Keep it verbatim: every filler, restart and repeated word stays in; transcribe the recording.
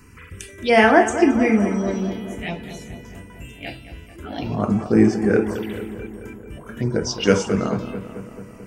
Yeah, let's keep doing one steps. Yep. I like Come on, please get. I think that's just enough.